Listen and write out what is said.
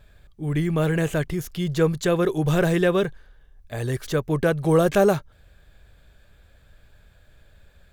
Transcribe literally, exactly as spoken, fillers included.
उडी मारण्यासाठी स्की जंपच्यावर उभा राहिल्यावर ॲलेक्सच्या पोटात गोळाच आला.